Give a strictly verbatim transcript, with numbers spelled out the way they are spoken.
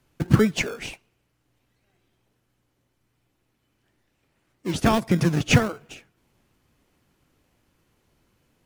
preachers. He's talking to the church.